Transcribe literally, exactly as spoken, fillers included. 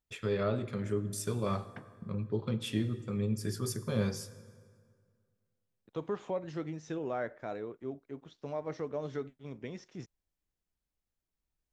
Clash Royale, que é um jogo de celular. É um pouco antigo também, não sei se você conhece. Eu tô por fora de joguinho de celular, cara. Eu, eu, eu costumava jogar uns joguinhos bem esquisitos.